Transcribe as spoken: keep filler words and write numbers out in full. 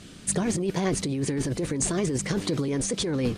Scars knee pads to users of different sizes comfortably and securely.